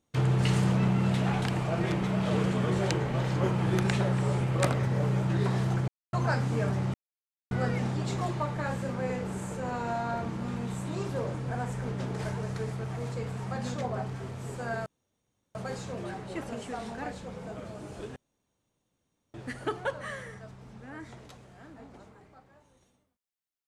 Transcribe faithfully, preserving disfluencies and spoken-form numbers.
Ну как делаем? Вот яичком показывается снизу раскрутку, то есть вот получается с большого, с большого. Сейчас еще большого.